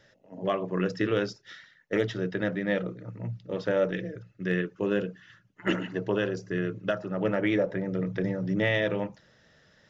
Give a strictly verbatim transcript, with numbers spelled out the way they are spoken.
o algo por el estilo, es el hecho de tener dinero, digamos, ¿no? O sea, de, de poder, de poder este, darte una buena vida teniendo, teniendo dinero,